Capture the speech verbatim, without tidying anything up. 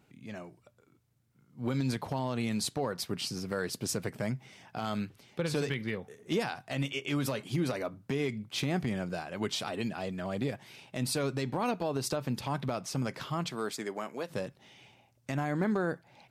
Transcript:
you know, women's equality in sports, which is a very specific thing. Um, but it's so a that, big deal. Yeah. And it, it was like, he was like a big champion of that, which I didn't, I had no idea. And so they brought up all this stuff and talked about some of the controversy that went with it. And I remember,